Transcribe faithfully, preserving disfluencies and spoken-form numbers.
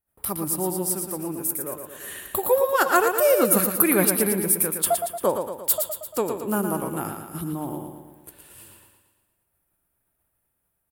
多分想像すると思うんですけど、ここもまあある程度ざっくりはしてるんですけど、ちょっとちょっとなんだろうな、あの